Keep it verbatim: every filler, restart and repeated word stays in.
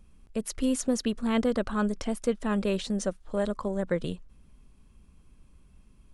Its peace must be planted upon the tested foundations of political liberty.